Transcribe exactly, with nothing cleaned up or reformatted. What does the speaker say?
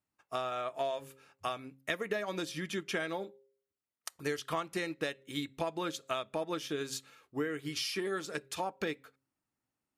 uh, of um, every day on this YouTube channel. There's content that he publish, uh, publishes where he shares a topic